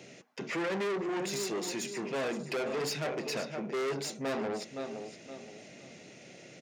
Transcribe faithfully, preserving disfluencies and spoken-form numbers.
The perennial water sources provide diverse habitat for birds, mammals,